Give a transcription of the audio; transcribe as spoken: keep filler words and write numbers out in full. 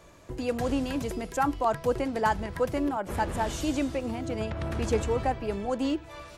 PM Modi ने, जिसमें Trump और पुतिन, व्लादिमीर पुतिन और साथ ही साथ शी जिनपिंग हैं, जिन्हें पीछे छोड़कर पीएम मोदी